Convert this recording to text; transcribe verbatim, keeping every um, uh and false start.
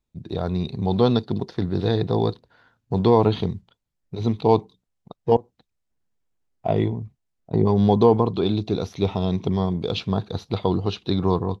يعني موضوع انك تموت في البداية دوت موضوع رخم. لازم تقعد تقعد ايوه. ايوه، وموضوع برضو قلة الأسلحة، يعني انت ما بيبقاش معاك أسلحة والوحوش بتجري وراك.